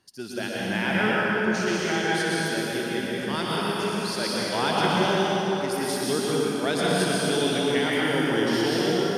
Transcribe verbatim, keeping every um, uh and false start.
Does that matter for sleep practices? Does that give you confidence, psychological? Is this lurking presence of Dylan McCaffrey over his shoulder?